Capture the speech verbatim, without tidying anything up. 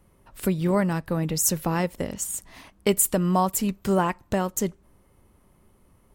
For you're not going to survive this. It's the multi-black belted